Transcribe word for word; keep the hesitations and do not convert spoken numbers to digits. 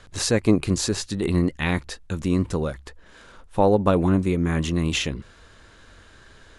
The second consisted in an act of the intellect, followed by one of the imagination.